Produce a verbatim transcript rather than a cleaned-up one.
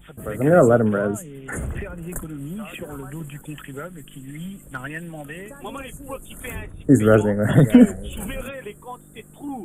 Ouais, j'en ai un là, le res. Et faire des économies sur le dos du contribuable qui, lui, n'a rien demandé. He's resing, right?